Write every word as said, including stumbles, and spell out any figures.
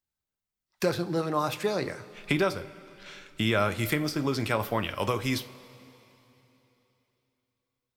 doesn't live in Australia. He doesn't. He, uh, he famously lives in California, although he's